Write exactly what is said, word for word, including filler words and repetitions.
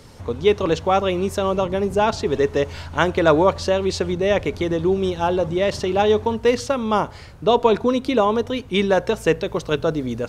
Dietro le squadre iniziano ad organizzarsi, vedete anche la work service Videa che chiede lumi al D S Ilario Contessa, ma dopo alcuni chilometri il terzetto è costretto a dividersi.